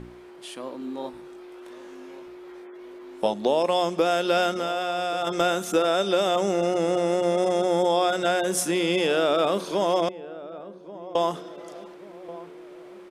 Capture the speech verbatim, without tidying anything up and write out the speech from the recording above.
إن شاء الله. وضرب لنا مثلا ونسي خلقه